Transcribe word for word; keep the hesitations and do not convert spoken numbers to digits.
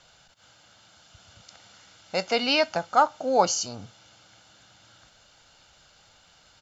это лето как осень